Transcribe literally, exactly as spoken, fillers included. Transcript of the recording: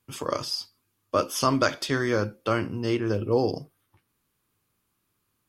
for us, but some bacteria don't need it at all.